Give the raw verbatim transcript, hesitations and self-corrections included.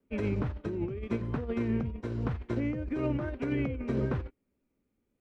Waiting for you, you girl, my dream.